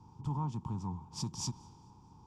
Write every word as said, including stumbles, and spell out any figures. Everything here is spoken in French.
L'entourage est présent. C'est, c'est...